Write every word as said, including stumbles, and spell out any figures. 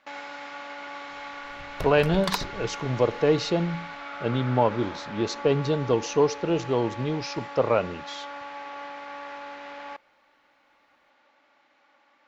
Plenes es converteixen en immòbils i es pengen dels sostres dels nius subterranis.